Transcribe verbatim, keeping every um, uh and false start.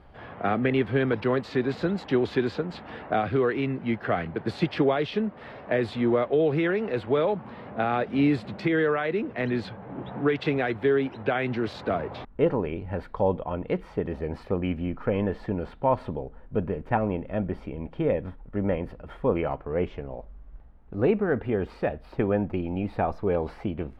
uh, many of whom are joint citizens, dual citizens, uh, who are in Ukraine. But the situation, as you are all hearing as well, uh, is deteriorating and is reaching a very dangerous stage. Italy has called on its citizens to leave Ukraine as soon as possible, but the Italian embassy in Kiev remains fully operational. Labour appears set to win the New South Wales seat of